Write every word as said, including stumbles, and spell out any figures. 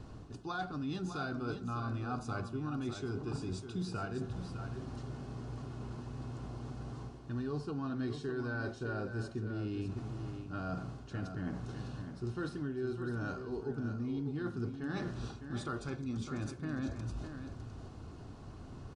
It's black on the inside, but not on the outside, so we want to make sure that this is two-sided. And we also want to make sure that uh, this can be uh, transparent. So the first thing we're going to do is we're going to open the name here for the parent. We're going to start typing in transparent.